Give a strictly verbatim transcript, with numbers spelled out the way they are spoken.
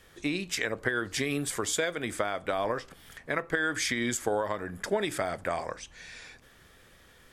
each, and a pair of jeans for seventy-five dollars, and a pair of shoes for one hundred twenty-five dollars.